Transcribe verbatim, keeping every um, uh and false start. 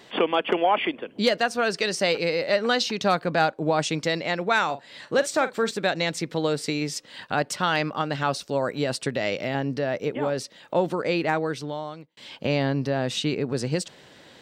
so much in Washington. Yeah, that's what I was going to say, unless you talk about Washington. And wow, let's talk first about Nancy Pelosi's uh, time on the House floor yesterday. And uh, it yeah. was over eight hours long, and uh, she it was a history.